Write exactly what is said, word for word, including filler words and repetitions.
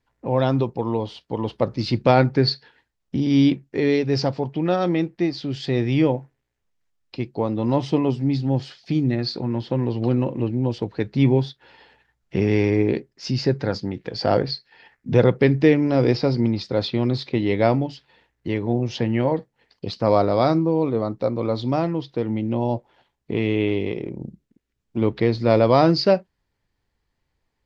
orando por los, por los participantes. Y eh, desafortunadamente sucedió que cuando no son los mismos fines o no son los buenos, los mismos objetivos, eh, sí se transmite, ¿sabes? De repente en una de esas ministraciones que llegamos, llegó un señor, estaba alabando, levantando las manos, terminó eh, lo que es la alabanza